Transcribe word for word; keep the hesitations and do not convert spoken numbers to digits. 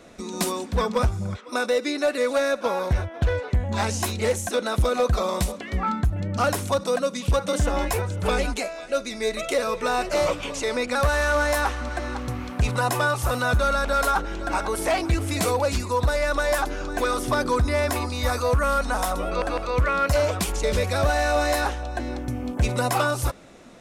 My baby no dey wear bomb. As she dey so na follow come. All photo no be Photoshop. Fine girl no be Mary Kay or Black. Hey, she make a wire wire. If na pounds on a dollar dollar, I go send you figure where you go Maya Maya. Wells Fargo near me, me I go run now. Go go go run. Hey, she make a wire wire. If na pounds.